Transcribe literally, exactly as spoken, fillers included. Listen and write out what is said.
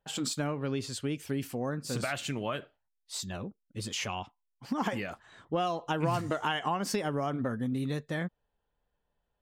Sebastian Snow released this week, three four. And says, Sebastian what? Snow? Is it Shaw? Yeah. Well, I Ron. I honestly, I Ron Burgundied it there.